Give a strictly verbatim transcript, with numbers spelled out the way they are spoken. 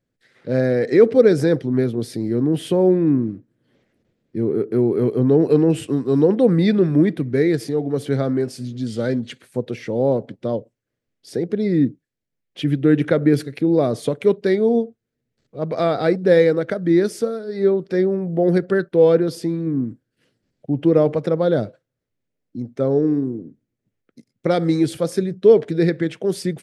É, eu, por exemplo, mesmo assim, eu não sou um. Eu, eu, eu, eu não, eu não, eu não domino muito bem assim algumas ferramentas de design, tipo Photoshop e tal. Sempre tive dor de cabeça com aquilo lá. Só que eu tenho a, a, a ideia na cabeça e eu tenho um bom repertório assim cultural para trabalhar. Então, para mim isso facilitou, porque de repente eu consigo